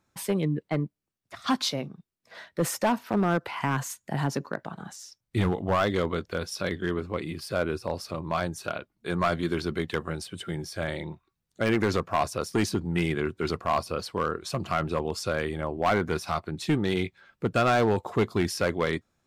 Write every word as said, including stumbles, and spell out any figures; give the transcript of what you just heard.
and, and touching the stuff from our past that has a grip on us. You know, where I go with this, I agree with what you said, is also a mindset. In my view, there's a big difference between saying, I think there's a process, at least with me, there, there's a process where sometimes I will say, you know, why did this happen to me? But then I will quickly segue